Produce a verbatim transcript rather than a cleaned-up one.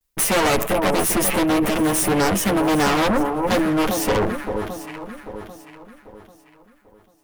elèctrica del sistema internacional s'anomena O en honor seu.